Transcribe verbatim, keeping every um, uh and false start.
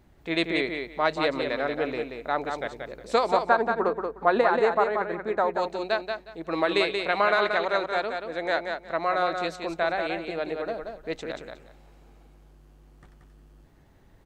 TDP మాజీ MLA Nalgonda Ramakrishna. So మొత్తానికి ఇప్పుడు మళ్ళీ అదే పరం రిపీట్ అవబోతుందా, ఇప్పుడు మళ్ళీ ప్రమాణాలకు ఎవరు వెళ్తారు, నిజంగా ప్రమాణాలు చేసుకుంటారా ఏంటి, ఇవన్నీ కూడా వేచి చూడాలి.